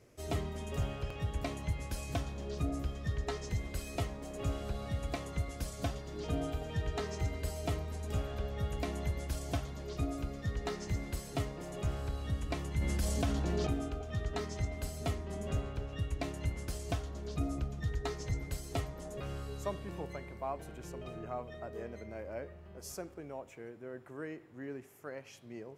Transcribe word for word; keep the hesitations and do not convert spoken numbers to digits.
Some people think kebabs are just something you have at the end of a night out. That's simply not true. They're a great, really fresh meal